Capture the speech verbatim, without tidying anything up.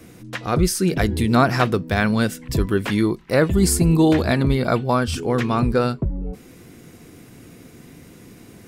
Obviously, I do not have the bandwidth to review every single anime I watch or manga.